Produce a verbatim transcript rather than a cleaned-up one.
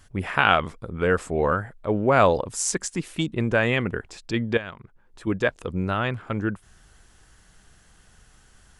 We have, therefore, a well of sixty feet in diameter to dig down to a depth of nine hundred